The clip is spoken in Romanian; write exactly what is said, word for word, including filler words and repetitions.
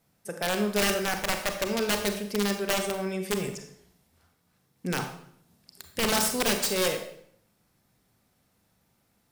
care nu durează neapărat foarte mult, dar pentru tine durează un infinit. Na. Pe măsură ce